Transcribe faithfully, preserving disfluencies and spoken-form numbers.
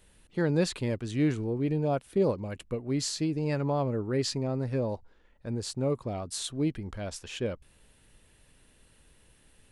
Here in this camp, as usual, we do not feel it much, but we see the anemometer racing on the hill and the snow clouds sweeping past the ship.